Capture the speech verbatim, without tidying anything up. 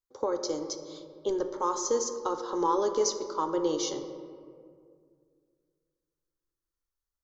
important in the process of homologous recombination.